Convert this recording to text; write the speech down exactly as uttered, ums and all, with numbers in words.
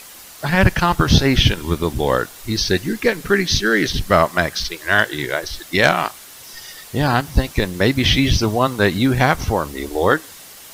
I had a conversation with the Lord. He said, "You're getting pretty serious about Maxine, aren't you?" I said, "Yeah. Yeah, I'm thinking maybe she's the one that you have for me, Lord."